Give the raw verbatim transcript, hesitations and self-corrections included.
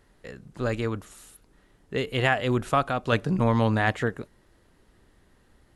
like it would, f- it it, ha- it would fuck up like the normal natural